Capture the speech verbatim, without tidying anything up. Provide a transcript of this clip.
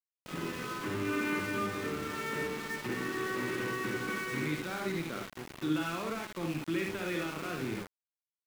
Mitad y mitad. La hora completa de la radio.